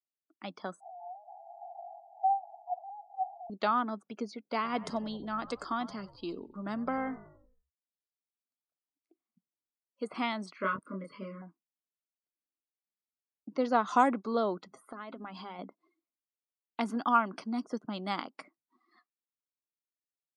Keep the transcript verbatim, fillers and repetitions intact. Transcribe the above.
I tell McDonald's because your dad told me not to contact you, remember? His hands drop from his hair. There's a hard blow to the side of my head as an arm connects with my neck.